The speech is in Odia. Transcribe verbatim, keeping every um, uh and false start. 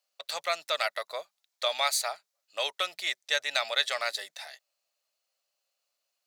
ପଥପ୍ରାନ୍ତ ନାଟକ, ତମାସା, ନୌଟଙ୍କି ଇତ୍ୟାଦି ନାମରେ ଜଣାଯାଇଥାଏ।